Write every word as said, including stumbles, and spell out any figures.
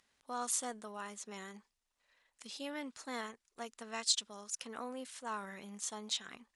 Well said the wise man. The human plant, like the vegetables, can only flower in sunshine.